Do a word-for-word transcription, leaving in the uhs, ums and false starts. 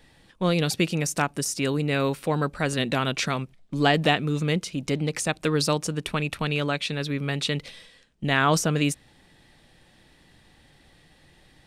Well, you know, speaking of Stop the Steal, we know former President Donald Trump led that movement. He didn't accept the results of the twenty twenty election, as we've mentioned. Now some of these